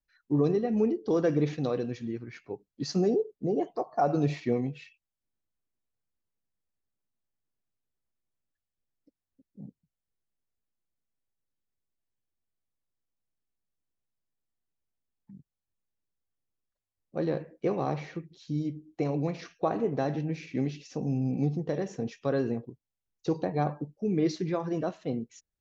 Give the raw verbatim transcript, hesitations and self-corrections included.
O Ron, ele é monitor da Grifinória nos livros, pô. Isso nem, nem é tocado nos filmes. Olha, eu acho que tem algumas qualidades nos filmes que são muito interessantes. Por exemplo, se eu pegar o começo de A Ordem da Fênix.